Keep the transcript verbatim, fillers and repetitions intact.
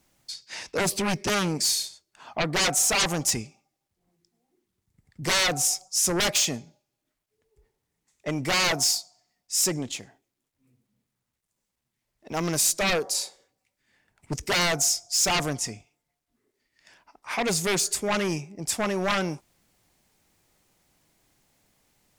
Those three things are God's sovereignty, God's selection, and God's signature. And I'm going to start with God's sovereignty. How does verse twenty and twenty-one